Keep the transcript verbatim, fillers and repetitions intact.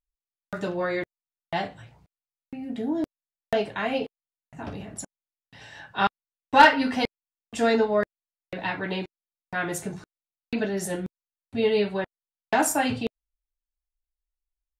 of the warrior yet. Like, what are you doing? Like, I, I thought we had something. Um, but you can join the warrior at renee dot com. It's completely free, but it is a community of women just like you.